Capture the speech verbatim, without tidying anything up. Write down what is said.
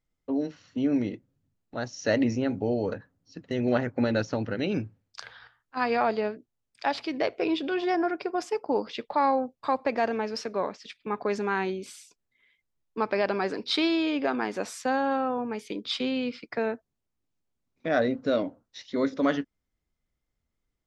algum filme, uma sériezinha boa. Você tem alguma recomendação pra mim? Ai, olha, acho que depende do gênero que você curte. Qual, qual pegada mais você gosta? Tipo, uma coisa mais, uma pegada mais antiga, mais ação, mais científica. Cara, então, acho que hoje eu tô mais de